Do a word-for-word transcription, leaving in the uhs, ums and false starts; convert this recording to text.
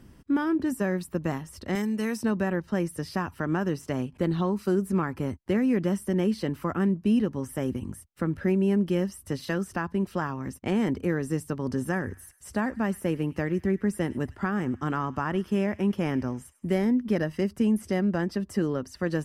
Mom deserves the best, and there's no better place to shop for Mother's Day than Whole Foods Market. They're your destination for unbeatable savings. From premium gifts to show-stopping flowers and irresistible desserts. Start by saving thirty-three percent with Prime on all body care and candles. Then get a fifteen-stem bunch of tulips for just